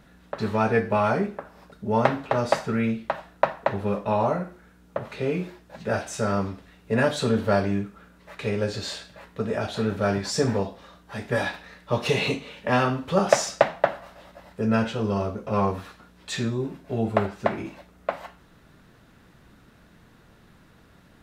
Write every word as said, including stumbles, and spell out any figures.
divided by one plus three over r. Okay, that's um, in absolute value. Okay, let's just put the absolute value symbol like that. Okay, um, plus the natural log of two over three.